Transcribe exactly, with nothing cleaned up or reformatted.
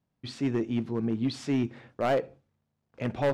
You see the evil in me. You see, right? And Paul